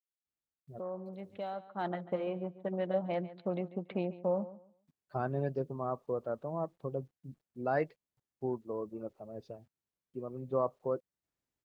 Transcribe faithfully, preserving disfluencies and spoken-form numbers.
तो मुझे क्या खाना चाहिए जिससे मेरा हेल्थ थोड़ी सी ठीक हो। खाने में देखो मैं आपको बताता हूँ, आप थोड़ा लाइट फूड लो अभी, मतलब ऐसा है कि मतलब जो आपको